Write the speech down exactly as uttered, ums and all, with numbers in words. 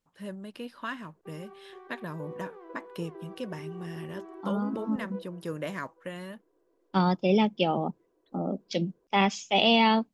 thêm mấy cái khóa học để bắt đầu đo- bắt kịp những cái bạn mà đã Ờ, tốn bốn năm trong trường đại học ra. ờ, thế là kiểu ờ, chúng ta sẽ